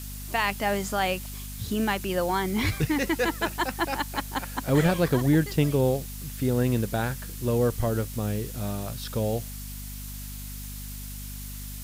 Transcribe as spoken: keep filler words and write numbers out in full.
fact, I was like, he might be the one. I would have like a weird tingle feeling in the back, lower part of my uh, skull.